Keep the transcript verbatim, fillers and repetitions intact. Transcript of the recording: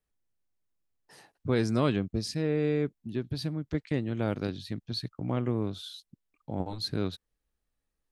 Pues no, yo empecé, yo empecé muy pequeño, la verdad, yo sí empecé como a los once doce.